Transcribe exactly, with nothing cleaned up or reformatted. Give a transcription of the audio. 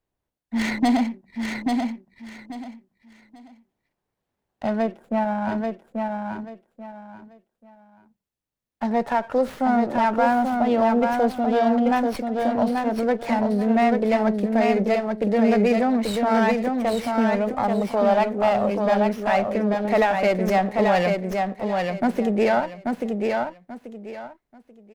Evet ya, evet ya, evet ya, evet ya. Evet haklısın. Evet, ya ben aslında yoğun bir çalışma döneminden çıktım. O sırada da kendime bile vakit ayıracak bir durumda değilim ama şu an artık çalışmıyorum anlık olarak ve o yüzden müsaitim. Telafi edeceğim, telafi edeceğim umarım. Nasıl gidiyor? Nasıl gidiyor? Nasıl gidiyor? Nasıl gidiyor?